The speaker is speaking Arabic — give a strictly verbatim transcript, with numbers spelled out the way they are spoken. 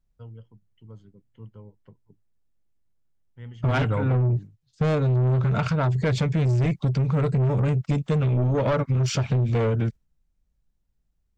ده وياخد بطولة زي ده، بطولة دوري أبطال أوروبا. هي مش أنا عارف بعيدة والله. لو فعلا هو كان أخد على فكرة تشامبيونز ليج كنت ممكن أقول لك إن هو قريب جدا وهو أقرب مرشح لل-